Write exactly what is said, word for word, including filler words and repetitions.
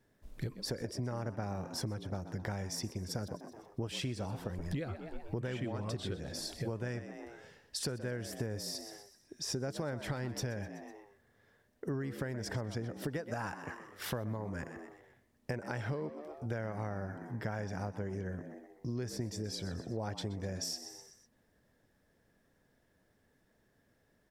Yep. So it's not about so much about the guy seeking the silence. Well, she's offering it. Yeah. Well, they she want to do it. this. Yep. Well, they. So there's this. So that's why I'm trying to reframe this conversation. Forget that for a moment. And I hope there are guys out there either listening to this or watching this